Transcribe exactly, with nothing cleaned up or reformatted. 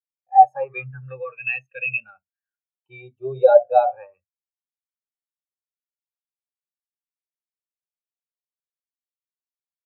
ऐसा इवेंट हम लोग ऑर्गेनाइज करेंगे ना कि जो यादगार रहे।